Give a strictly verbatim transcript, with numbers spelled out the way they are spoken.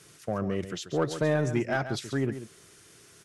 form made for sports fans. The app is free to